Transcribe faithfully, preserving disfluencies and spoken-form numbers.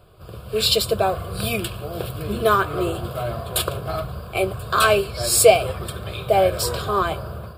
It was just about you, not me. And I say that it's time